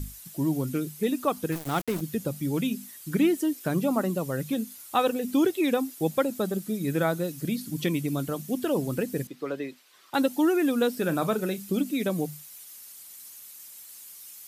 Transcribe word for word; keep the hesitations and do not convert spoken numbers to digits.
குழு ஒன்று ஹெலிகாப்டரில் நாட்டை விட்டு தப்பி ஓடி கிரீஸில் தஞ்சம் அடைந்த வழக்கில் அவர்களை துருக்கியிடம் ஒப்படைப்பதற்கு எதிராக கிரீஸ் உச்சநீதிமன்றம் உத்தரவு ஒன்றை பிறப்பித்துள்ளது. அந்த குழுவில் உள்ள சில நபர்களை துருக்கியிடம்